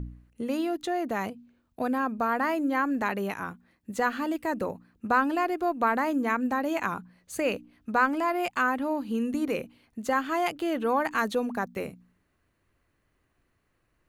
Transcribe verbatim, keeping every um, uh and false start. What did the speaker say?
ᱞᱟᱹᱭ ᱚᱪᱚᱭᱮᱫᱟᱭ ᱚᱱᱟ ᱵᱟᱰᱟᱭ ᱧᱟᱢ ᱫᱟᱲᱮᱭᱟᱜᱼᱟ ᱡᱟᱦᱟᱸ ᱞᱮᱠᱟ ᱫᱚ ᱵᱟᱝᱞᱟ ᱨᱮᱵᱚ ᱵᱟᱰᱟᱭ ᱧᱟᱢ ᱫᱟᱲᱮᱭᱟᱜᱼᱟ ᱥᱮ ᱵᱟᱝᱞᱟ ᱨᱮ ᱟᱨᱦᱚᱸ ᱦᱤᱱᱫᱤ ᱨᱮ ᱡᱟᱦᱟᱸᱭᱟᱜ ᱜᱮ ᱨᱚᱲ ᱟᱸᱡᱚᱢ ᱠᱟᱛᱮ᱾